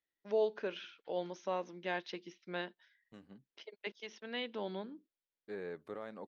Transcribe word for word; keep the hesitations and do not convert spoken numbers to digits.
Walker olması lazım gerçek ismi. Hı hı. Filmdeki ismi neydi onun? Eee, Brian